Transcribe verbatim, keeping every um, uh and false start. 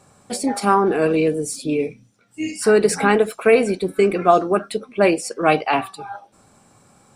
Just in town earlier this year, so it is kind of crazy to think about what took place right after.